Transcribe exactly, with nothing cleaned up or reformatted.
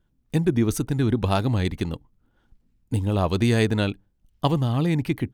എന്റെ ദിവസത്തിന്റെ ഒരു ഭാഗമായിരിക്കുന്നു. നിങ്ങൾ അവധിയായതിനാൽ അവ നാളെ എനിക്ക് കി